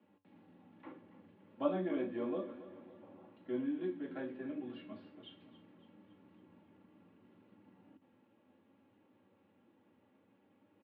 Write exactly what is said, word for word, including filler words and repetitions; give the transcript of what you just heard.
Bana göre diyalog, gönüllülük ve kalitenin buluşmasıdır.